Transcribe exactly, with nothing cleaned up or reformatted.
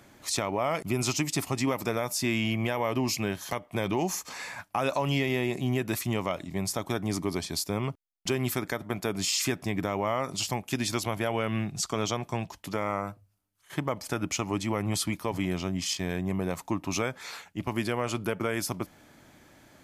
chciała, więc rzeczywiście wchodziła w relacje i miała różnych partnerów, ale oni jej nie definiowali, więc to akurat nie zgodzę się z tym. Jennifer Carpenter świetnie grała, zresztą kiedyś rozmawiałem z koleżanką, która chyba wtedy przewodziła Newsweekowi, jeżeli się nie mylę, w kulturze i powiedziała, że Debra jest obecnie